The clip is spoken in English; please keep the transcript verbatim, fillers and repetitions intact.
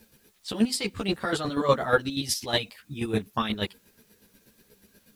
So when you say putting cars on the road, are these like you would find like